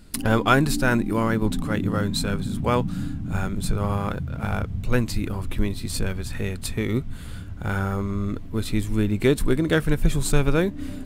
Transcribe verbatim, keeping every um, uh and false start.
Um, I understand that you are able to create your own servers as well, um, so there are uh, plenty of community servers here too, um, which is really good. We're going to go for an official server though,